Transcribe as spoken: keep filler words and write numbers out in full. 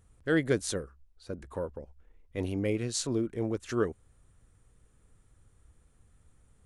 "Very good, sir," said the corporal, and he made his salute and withdrew.